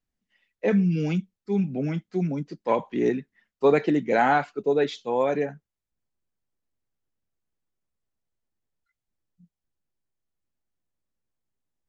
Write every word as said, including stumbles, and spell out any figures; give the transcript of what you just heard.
É muito, muito, muito top ele. Todo aquele gráfico, toda a história.